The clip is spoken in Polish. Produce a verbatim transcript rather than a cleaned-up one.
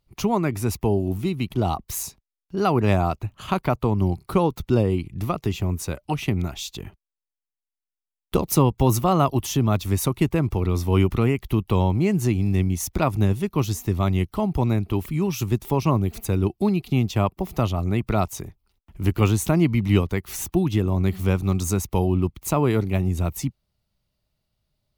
członek zespołu Vivik Labs, laureat Hackathonu Coldplay dwa tysiące osiemnaście. To, co pozwala utrzymać wysokie tempo rozwoju projektu, to między innymi sprawne wykorzystywanie komponentów już wytworzonych w celu uniknięcia powtarzalnej pracy. Wykorzystanie bibliotek współdzielonych wewnątrz zespołu lub całej organizacji